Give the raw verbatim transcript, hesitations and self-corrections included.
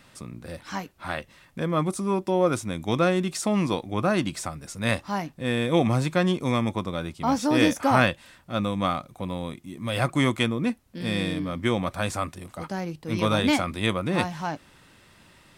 ますんで、はいはい。でまあ、仏像塔はですね五大力尊像五大力さんですね、はいえー、を間近に拝むことができまして、あそうですか、はいあのまあ、この、まあ、厄除けのね、えーまあ、病魔退散というか五大力といえばね、五大力さんといえばね、はいはい